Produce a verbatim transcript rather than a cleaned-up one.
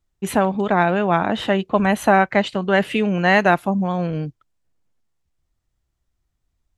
Missão rural, eu acho, aí começa a questão do F um, né, da Fórmula um.